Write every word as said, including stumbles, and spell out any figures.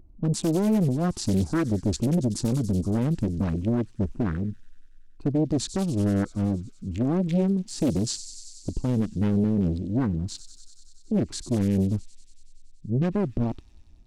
When Sir William Watson heard that this limited sum had been granted by George the Third to the discoverer of Georgium Sidus, the planet now known as Uranus, he exclaimed, "Never but